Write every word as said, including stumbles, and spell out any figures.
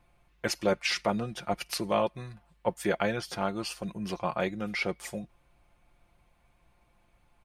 Es bleibt spannend abzuwarten, ob wir eines Tages von unserer eigenen Schöpfung